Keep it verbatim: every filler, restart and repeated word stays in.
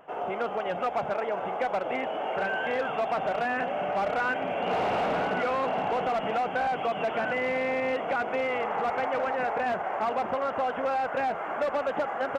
Si no es guanyes no passa res, hi ha un cinquè partit, tranquils, no passa res, Ferran, atenció, bota la pilota, cop de canell, cap dins, la penya guanya de tres, el Barcelona se la juga de tres, no pot deixar llançar